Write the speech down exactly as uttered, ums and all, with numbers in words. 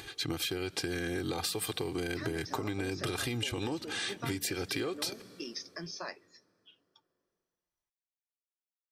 שמאפשרת לאסוף אותו בכל מיני דרכים שונות ויצירתיות.